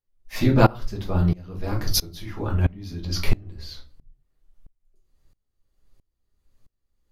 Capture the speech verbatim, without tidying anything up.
Viel beachtet waren ihre Werke zur Psychoanalyse des Kindes.